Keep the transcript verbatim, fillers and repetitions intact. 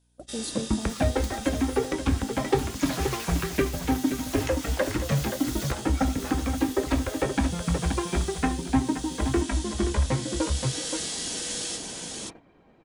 is recorded.